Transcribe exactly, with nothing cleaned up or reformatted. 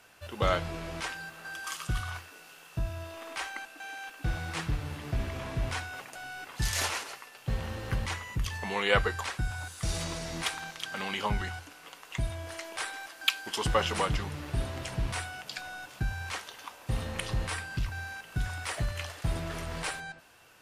Too bad. I'm only epic. And only hungry. What's so special about you?